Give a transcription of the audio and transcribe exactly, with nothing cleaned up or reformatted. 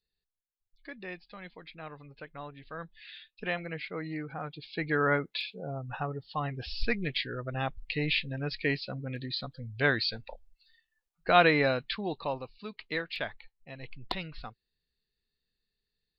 Good day, it's Tony Fortunato from the technology firm. Today I'm going to show you how to figure out um, how to find the signature of an application. In this case I'm going to do something very simple. I've got a uh, tool called the Fluke Air Check, and it can ping something.